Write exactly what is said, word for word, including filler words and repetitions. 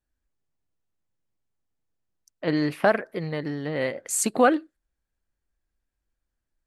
الفرق ان ال- السيكوال